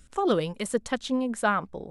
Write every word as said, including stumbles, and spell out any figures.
following is a touching example.